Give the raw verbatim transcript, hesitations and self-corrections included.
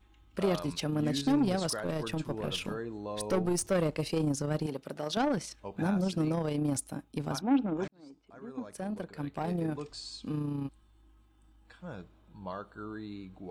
Прежде чем мы начнем, я вас кое о чем попрошу. Чтобы история кофейни «Заварили» продолжалась, нам нужно новое место. И, возможно, вы знаете, центр, компанию...